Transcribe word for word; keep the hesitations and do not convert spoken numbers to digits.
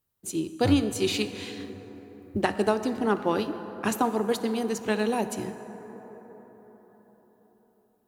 părinții și dacă dau timp înapoi, asta îmi vorbește mie despre relație.